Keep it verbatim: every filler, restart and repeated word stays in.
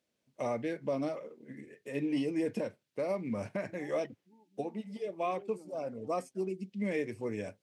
Abi bana elli yıl yeter. Tamam mı? Yani, bu bu o bu bilgiye vakıf yani. Rastgele gitmiyor herif oraya.